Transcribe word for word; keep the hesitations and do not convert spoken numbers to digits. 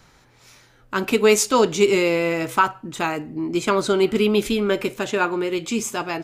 Anche questo, eh, fa, cioè, diciamo, sono i primi film che faceva come regista, penso.